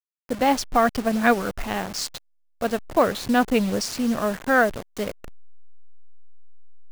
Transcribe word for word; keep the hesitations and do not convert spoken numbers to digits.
The best part of an hour passed, but of course nothing was seen or heard of Dick.